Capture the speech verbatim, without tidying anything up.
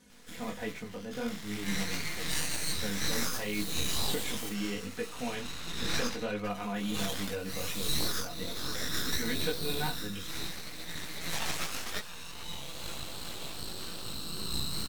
become a patron, but they don't really want to be paid. So they paid a subscription for the year in Bitcoin, they sent it over, and I emailed the early version of the book without the extra. If you're interested in that, then just